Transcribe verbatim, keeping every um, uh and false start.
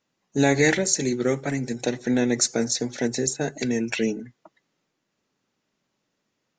La guerra se libró para intentar frenar la expansión francesa en el Rin.